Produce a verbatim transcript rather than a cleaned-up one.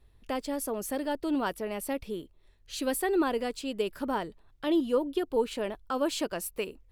त्याच्या संसर्गातून वाचण्यासाठी श्वसनमार्गाची देखभाल आणि योग्य पोषण आवश्यक असते.